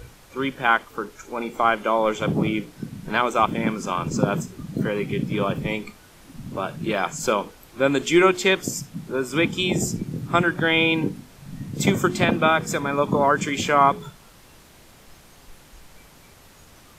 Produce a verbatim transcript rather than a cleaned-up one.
three pack for twenty-five dollars, I believe, and that was off Amazon, so that's a fairly good deal, I think. But yeah, so then the Judo Tips, the Zwickeys, one hundred grain, two for ten bucks at my local archery shop.